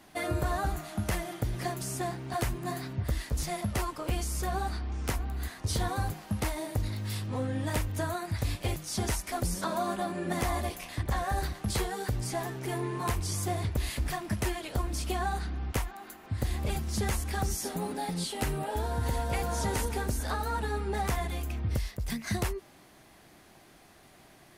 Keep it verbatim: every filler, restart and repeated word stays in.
내 맘을 감싸 안아 채우고 있어. 처음엔 몰랐던 It just comes automatic. 아주 작은 몸짓에 감각들이 움직여. It just comes so natural. It just comes automatic. 단 한